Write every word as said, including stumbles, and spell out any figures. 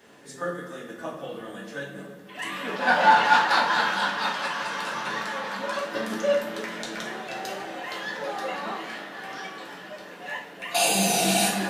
It's perfectly the cup holder on my treadmill.